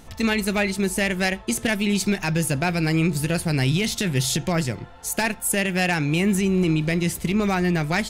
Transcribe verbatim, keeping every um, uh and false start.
Optymalizowaliśmy serwer i sprawiliśmy, aby zabawa na nim wzrosła na jeszcze wyższy poziom. Start serwera między innymi będzie streamowany na właśnie